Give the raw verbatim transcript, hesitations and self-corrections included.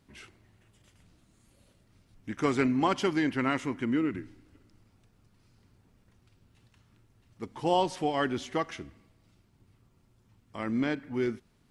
Because in much of the international community, the calls for our destruction are met with